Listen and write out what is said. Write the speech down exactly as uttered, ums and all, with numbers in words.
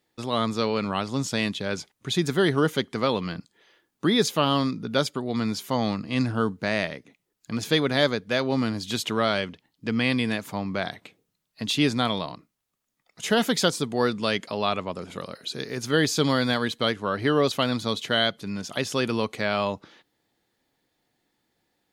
Alonzo and Rosalind Sanchez, precedes a very horrific development. Bree has found the desperate woman's phone in her bag. And as fate would have it, that woman has just arrived, demanding that phone back. And she is not alone. Traffic sets the board like a lot of other thrillers. It's very similar in that respect, where our heroes find themselves trapped in this isolated locale.